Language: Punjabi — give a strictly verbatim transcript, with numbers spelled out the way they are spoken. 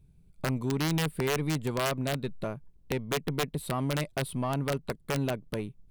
ਅੰਗੂਰੀ ਨੇ ਫੇਰ ਵੀ ਜਵਾਬ ਨਾ ਦਿੱਤਾ ਤੇ ਬਿਟ ਬਿਟ ਸਾਹਮਣੇ ਅਸਮਾਨ ਵੱਲ ਤੱਕਣ ਲੱਗ ਪਈ.